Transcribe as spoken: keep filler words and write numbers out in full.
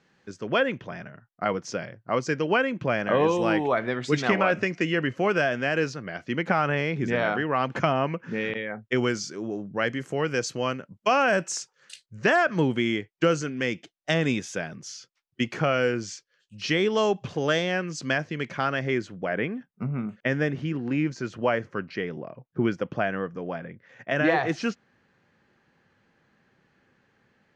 is the Wedding Planner. I would say. I would say the Wedding Planner oh, is like, I've never seen which that came one. out I think the year before that, and that is Matthew McConaughey. He's yeah. in every rom-com. Yeah, yeah, yeah. It was right before this one, but that movie doesn't make any sense because J-Lo plans Matthew McConaughey's wedding, mm-hmm. and then he leaves his wife for J-Lo, who is the planner of the wedding. And yes. I, it's just